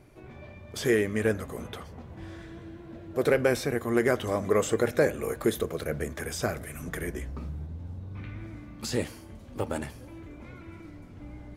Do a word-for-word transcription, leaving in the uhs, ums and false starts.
Sì, mi rendo conto. Potrebbe essere collegato a un grosso cartello e questo potrebbe interessarvi, non credi? Sì, va bene.